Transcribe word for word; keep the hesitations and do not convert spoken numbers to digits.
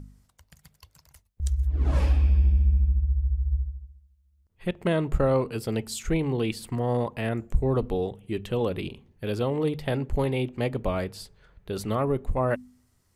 Hitman Pro is an extremely small and portable utility. It is only ten point eight megabytes, does not require